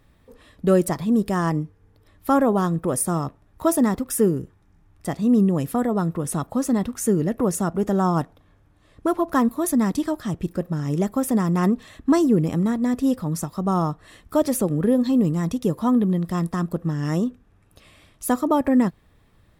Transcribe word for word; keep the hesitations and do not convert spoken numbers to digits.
โดยจัดให้มีการเฝ้าระวังตรวจสอบโฆษณาทุกสื่อจัดให้มีหน่วยเฝ้าระวังตรวจสอบโฆษณาทุกสื่อและตรวจสอบโดยตลอดเมื่อพบการโฆษณาที่เข้าข่ายผิดกฎหมายและโฆษณานั้นไม่อยู่ในอำนาจหน้าที่ของสคบก็จะส่งเรื่องให้หน่วยงานที่เกี่ยวข้องดำเนินการตามกฎหมายสคบตระหนัก